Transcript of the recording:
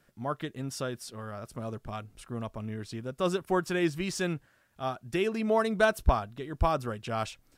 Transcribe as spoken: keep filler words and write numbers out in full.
Market Insights, or uh, that's my other pod, I'm screwing up on New Year's Eve. That does it for today's VSiN uh, Daily Morning Bets pod. Get your pods right, Josh.